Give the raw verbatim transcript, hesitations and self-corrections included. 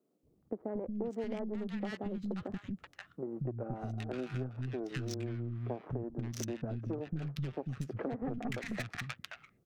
et ça allait au-delà de l'histoire d'Harry Potter. N'hésitez pas à nous dire ce que vous pensez de ce débat.